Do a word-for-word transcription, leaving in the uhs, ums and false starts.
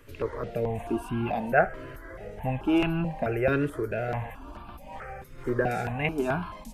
atau visi Anda. Mungkin kalian sudah tidak aneh ya